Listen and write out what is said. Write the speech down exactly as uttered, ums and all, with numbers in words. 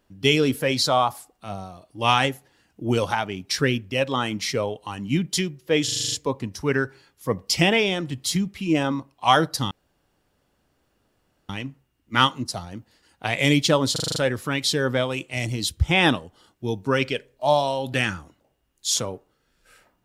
Daily Face-Off uh, Live. We'll have a trade deadline show on YouTube, Facebook, and Twitter from ten a.m. to two p.m. our time, Mountain Time. Uh, N H L insider Frank Saravelli and his panel will break it all down. So